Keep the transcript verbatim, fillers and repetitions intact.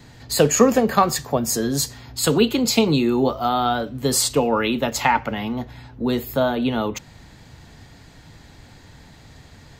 So Truth and Consequences. So we continue uh, this story that's happening with, uh, you know...